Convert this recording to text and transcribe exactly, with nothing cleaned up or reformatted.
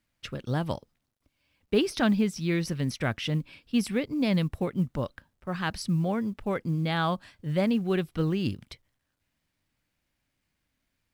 graduate level. Based on his years of instruction, he's written an important book, perhaps more important now than he would have believed.